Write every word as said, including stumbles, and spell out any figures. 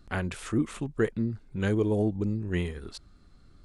and fruitful Britain noble Alban rears.